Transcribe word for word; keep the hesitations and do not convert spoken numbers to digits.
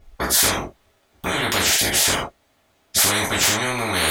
Отцу были почти все. Своим подчиненным и